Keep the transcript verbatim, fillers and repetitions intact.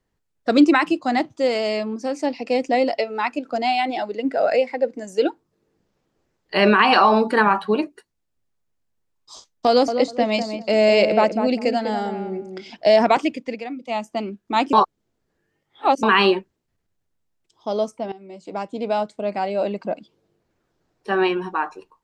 طب انتي معاكي قناة آه، مسلسل حكاية ليلى، آه، معاكي القناة يعني او اللينك او اي حاجة بتنزله؟ آه، معايا اه ممكن ابعتهولك. خلاص قشطة ماشي، آه، ابعتيهولي كده انا. آه، هبعتلك التليجرام بتاعي، استني معاكي. اه اه صح. معايا. خلاص تمام ماشي، ابعتيلي بقى واتفرج عليه واقولك رأيي. تمام هبعتلك.